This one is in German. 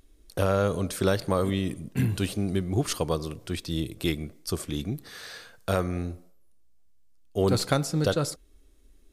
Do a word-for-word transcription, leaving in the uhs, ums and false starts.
äh, und vielleicht mal irgendwie durch ein, mit dem Hubschrauber so durch die Gegend zu fliegen. Ähm, und das kannst du mit da, Just